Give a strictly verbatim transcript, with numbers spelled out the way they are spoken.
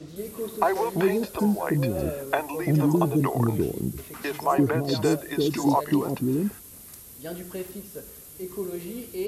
I will paint them white and leave them unadorned. If my bedstead is too opulent, vient du préfixe écologie et